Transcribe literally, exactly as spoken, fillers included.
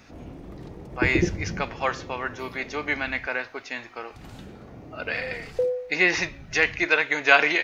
भाई इस, इसका हॉर्स पावर जो भी जो भी मैंने करा इसको चेंज करो। अरे ये जेट की तरह क्यों जा रही है?